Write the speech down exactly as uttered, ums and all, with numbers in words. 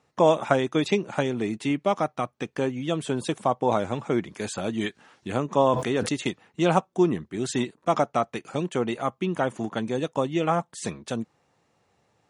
個係據稱係嚟自巴格達迪嘅語音信息發佈係響去年嘅十一月，而響個幾日之前，伊拉克官員表示巴格達迪響敘利亞邊界附近嘅一個伊拉克城鎮